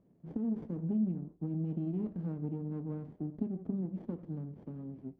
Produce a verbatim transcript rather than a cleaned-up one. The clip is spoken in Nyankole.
Paul Fabinho ayemereire aha burengo bwa fuuti rukumi bishatu na mushanju.